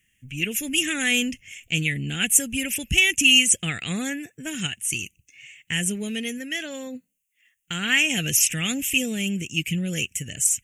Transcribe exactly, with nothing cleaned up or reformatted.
beautiful behind and your not-so-beautiful panties are on the hot seat. As a woman in the middle, I have a strong feeling that you can relate to this.